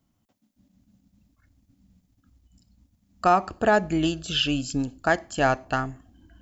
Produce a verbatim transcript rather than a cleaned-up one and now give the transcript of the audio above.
как продлить жизнь котята